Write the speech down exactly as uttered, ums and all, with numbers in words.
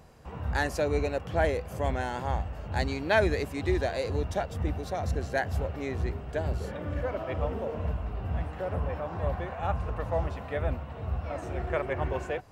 And so we're going to play it from our heart. And you know that if you do that, it will touch people's hearts, because that's what music does. Incredibly humble. Incredibly humble. After the performance you've given, that's an incredibly humble statement.